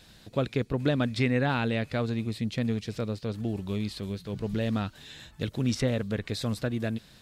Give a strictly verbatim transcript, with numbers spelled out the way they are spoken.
Qualche problema generale a causa di questo incendio che c'è stato a Strasburgo? Hai visto questo problema di alcuni server che sono stati danneggiati?